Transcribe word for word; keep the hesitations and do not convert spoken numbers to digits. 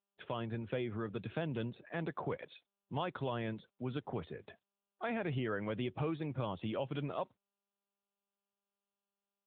find in favor of the defendant, and acquit. My client was acquitted. I had a hearing where the opposing party offered an up